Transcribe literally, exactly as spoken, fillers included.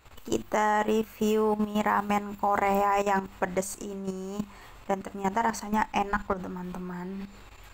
kita review mie ramen Korea yang pedes ini, dan ternyata rasanya enak loh teman-teman.